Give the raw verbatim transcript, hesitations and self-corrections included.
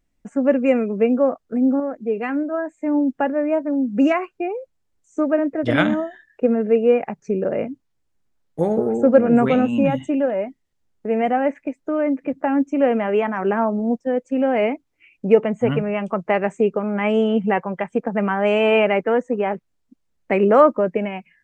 Súper bien, vengo, vengo llegando hace un par de días de un viaje súper ¿Ya? entretenido que me pegué a Chiloé. Su- Súper, Oh, no conocía buena. Chiloé. Primera vez que estuve, en- que estaba en Chiloé, me habían hablado mucho de Chiloé. Yo pensé que ¿Mm? me iban a encontrar así con una isla, con casitas de madera y todo eso, y ya estáis loco, tiene